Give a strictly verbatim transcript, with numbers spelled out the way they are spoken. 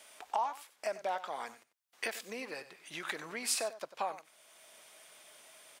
Off and back on. If needed, you can reset the pump